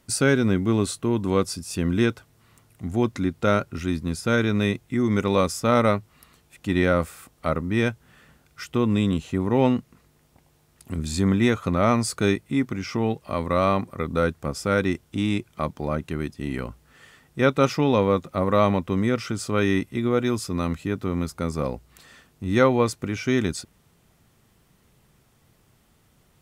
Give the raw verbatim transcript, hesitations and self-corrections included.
Сариной было сто двадцать семь лет. Вот лета жизни Сариной, и умерла Сара в Кириаф-Арбе, что ныне Хеврон, в земле ханаанской, и пришел Авраам рыдать по Саре и оплакивать ее. И отошел Авраам от умершей своей, и говорил сынам Хеттовым, и сказал: «Я у вас пришелец,